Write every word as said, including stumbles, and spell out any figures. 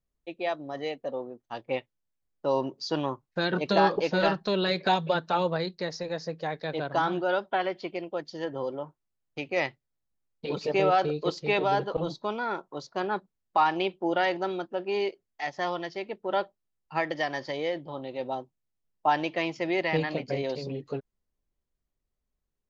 कि आप मजे करोगे खा के। तो सुनो, फिर एक तो का, एक का, फिर तो लाइक आप बताओ भाई कैसे कैसे क्या क्या एक करना काम है। करो, पहले चिकन को अच्छे से धो लो। ठीक है। ठीक है उसके भाई, बाद ठीक है उसके ठीक है बाद बिल्कुल। उसको ना, उसका ना पानी पूरा एकदम, मतलब कि ऐसा होना चाहिए कि पूरा हट जाना चाहिए धोने के बाद। पानी कहीं से भी रहना ठीक है नहीं भाई चाहिए ठीक उसमें। बिल्कुल।